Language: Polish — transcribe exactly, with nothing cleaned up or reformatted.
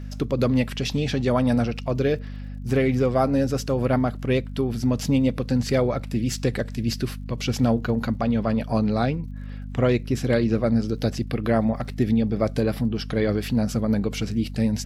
Tu podobnie jak wcześniejsze działania na rzecz Odry, zrealizowany został w ramach projektu wzmocnienie potencjału aktywistek, aktywistów poprzez naukę kampaniowania online. Projekt jest realizowany z dotacji programu Aktywni Obywatele Fundusz Krajowy finansowanego przez Liechtenstein